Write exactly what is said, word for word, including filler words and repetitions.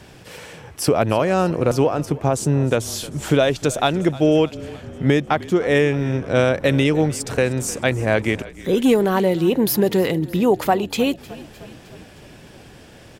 zu erneuern oder so anzupassen, dass vielleicht das Angebot mit aktuellen äh, Ernährungstrends einhergeht. Regionale Lebensmittel in Bio-Qualität,